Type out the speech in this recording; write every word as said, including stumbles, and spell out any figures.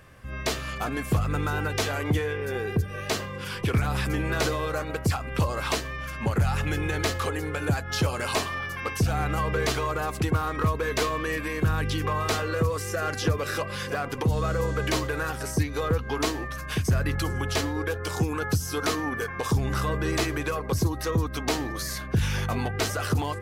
میفهمه من جنگه که رحمی ندارم به تنپاره ها، ما رحمی نمی کنیم به لجاره ها. ما تنها بگاه رفتیم همراه بگاه میریم هرکی با حله و سر جا بخوا. درد باور و به دود نخ سیگار غروب زدی تو وجودت، تو خونت، تو سرودت، با خون خوابیدی بیدار با صوت اتوبوس، اما به زخمات